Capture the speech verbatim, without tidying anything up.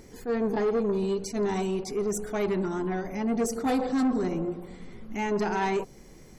for inviting me tonight. It is quite an honor, and it is quite humbling. And I